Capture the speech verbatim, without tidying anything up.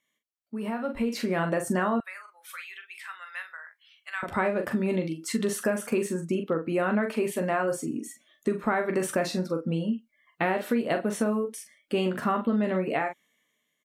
We have a Patreon that's now available for you to become a member in our private community to discuss cases deeper beyond our case analyses through private discussions with me, ad-free episodes, gain complimentary access